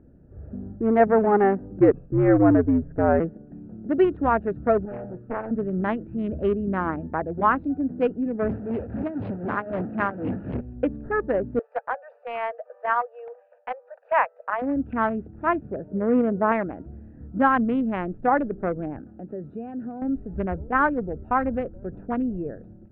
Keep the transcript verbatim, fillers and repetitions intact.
You never want to get near one of these guys. The Beach Watchers program was founded in nineteen eighty-nine by the Washington State University Extension in Island County. Its purpose is to understand, value, and protect Island County's priceless marine environment. Don Meehan started the program and says Jan Holmes has been a valuable part of it for twenty years.